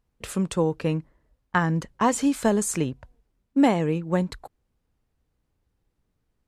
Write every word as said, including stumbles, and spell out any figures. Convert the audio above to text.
from talking, and, as he fell asleep, Mary went